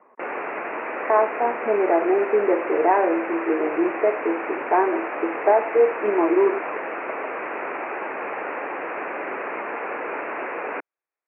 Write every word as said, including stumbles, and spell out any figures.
Caza generalmente invertebrados, incluyendo insectos, gusanos, crustáceos y moluscos.